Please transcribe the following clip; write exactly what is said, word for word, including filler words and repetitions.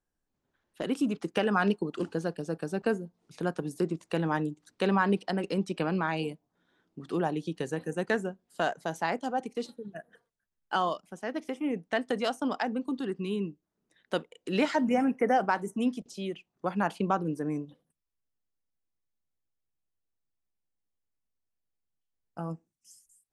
فقالت لي: "دي بتتكلم عنِّك وبتقول كذا، كذا، كذا، كذا." قُلت لها: "طَب إزاي دي بتتكلم عني؟" "دي بتتكلم عنِّك أنا أنتِ كمان معايا، وبتقول عليكِ كذا، كذا، كذا." ف فساعتها بقى تكتشف إن آه، فساعتها تكتشفي إن التالتة دي أصلًا وقعت بينكم أنتم الاتنين. طَب ليه حد يعمل كده بعد سنين كتير وإحنا عارفين بعض من زمان؟ آه.